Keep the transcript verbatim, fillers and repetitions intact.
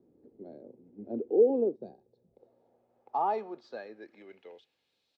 Mail, and all of that. I would say that you endorse